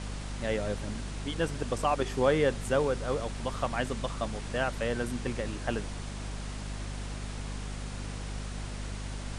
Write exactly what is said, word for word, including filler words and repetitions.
ايوه ايوه فاهم. في ناس بتبقى صعب شويه تزود قوي او تضخم، عايزه تضخم وبتاع، فهي لازم تلجأ للحاله دي.